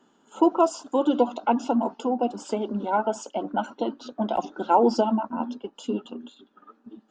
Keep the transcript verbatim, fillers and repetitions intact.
Phokas wurde dort Anfang Oktober desselben Jahres entmachtet und auf grausame Art getötet.